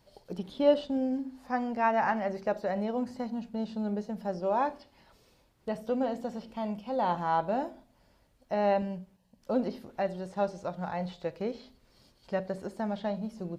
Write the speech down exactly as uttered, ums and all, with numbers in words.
Die Kirschen fangen gerade an, also ich glaube, so ernährungstechnisch bin ich schon so ein bisschen versorgt. Das Dumme ist, dass ich keinen Keller habe. Ähm, und ich, also das Haus ist auch nur einstöckig. Ich glaube, das ist dann wahrscheinlich nicht so gut